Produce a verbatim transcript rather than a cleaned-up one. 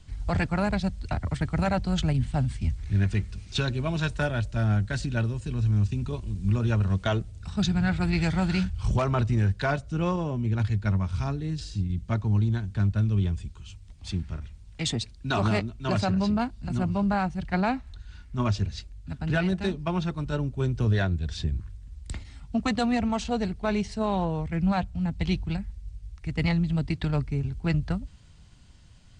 Os recordar, a, os recordar a todos la infancia. En efecto. O sea que vamos a estar hasta casi las doce, doce menos cinco. Gloria Berrocal, José Manuel Rodríguez Rodri, Juan Martínez Castro, Miguel Ángel Carvajales y Paco Molina cantando villancicos, sin parar. Eso es. No, Coge no, no, no la zambomba, la no. zambomba, acércala. No va a ser así. Realmente vamos a contar un cuento de Andersen. Un cuento muy hermoso del cual hizo Renoir una película que tenía el mismo título que el cuento.